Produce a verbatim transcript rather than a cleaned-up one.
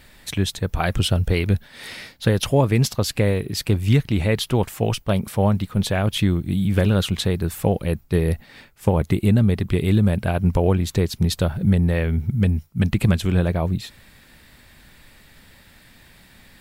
lyst til at pege på Søren Pape. Så jeg tror, at Venstre skal, skal virkelig have et stort forspring foran de konservative i valgresultatet, for at, for at det ender med, at det bliver Ellemann, der er den borgerlige statsminister. Men, men, men det kan man selvfølgelig heller ikke afvise.